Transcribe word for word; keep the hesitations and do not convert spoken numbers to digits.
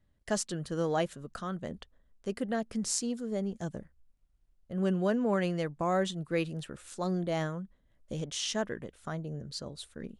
Accustomed to the life of a convent, they could not conceive of any other. And when one morning their bars and gratings were flung down, they had shuddered at finding themselves free.